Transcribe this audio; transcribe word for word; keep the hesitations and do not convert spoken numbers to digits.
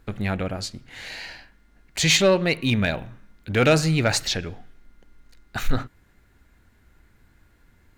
to kniha dorazí. Přišel mi e-mail. Dorazí ve středu.